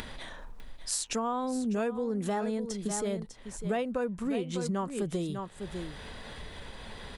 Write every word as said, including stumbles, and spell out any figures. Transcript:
Strong, noble and valiant, he said, Rainbow Bridge is not for thee.